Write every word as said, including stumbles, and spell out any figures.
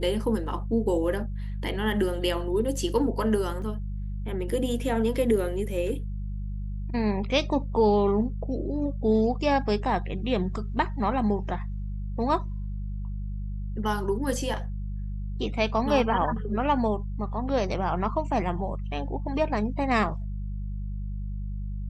Đấy không phải mở Google đâu, tại nó là đường đèo núi, nó chỉ có một con đường thôi, nên mình cứ đi theo những cái đường như thế. Ừ, cái cục cù cũ cú kia với cả cái điểm cực bắc nó là một à? Đúng không? Vâng đúng rồi chị ạ. Chị thấy có người nó nó bảo là nó là một mà có người lại bảo nó không phải là một, nên cũng không biết là như thế nào.